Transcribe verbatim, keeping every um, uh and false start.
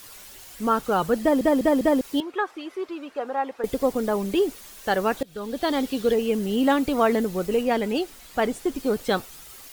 మాకు అబద్ధాలు ఇంట్లో సీసీటీవీ కెమెరాలు పెట్టుకోకుండా ఉండి తర్వాత దొంగతనానికి గురయ్యే మీలాంటి వాళ్లను వదిలేయాలనే పరిస్థితికి వచ్చాం.